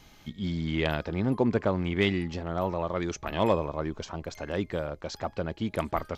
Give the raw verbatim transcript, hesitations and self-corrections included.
I eh, tenint en compte que el nivell general de la ràdio espanyola, de la ràdio que es fa en castellà i que, que es capten aquí, que en part